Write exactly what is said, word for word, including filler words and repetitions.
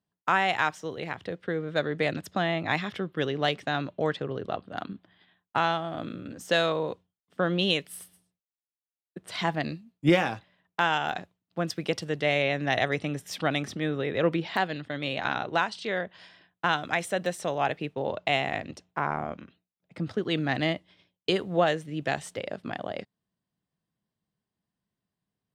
I absolutely have to approve of every band that's playing. I have to really like them or totally love them. Um, so for me, it's it's heaven. Yeah. Uh, once we get to the day and that everything's running smoothly, it'll be heaven for me. Uh, last year, um, I said this to a lot of people, and um, I completely meant it. It was the best day of my life.